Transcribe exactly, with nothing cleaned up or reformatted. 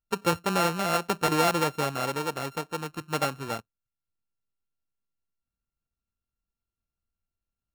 तो कस्टमर है ना यार, तो परिवार जैसे हमारे। देखो भाई साहब को मैं कितने टाइम से जानता